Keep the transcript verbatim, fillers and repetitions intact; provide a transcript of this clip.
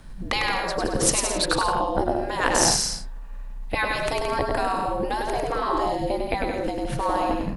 There was what Sims call a mess. Everything let go, nothing molded, and everything flying.